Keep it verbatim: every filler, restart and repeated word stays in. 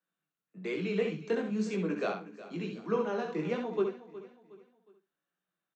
டெல்லில இத்தனை மியூசியம் இருக்கா? இது இவ்ளோ நாளா தெரியாம போய்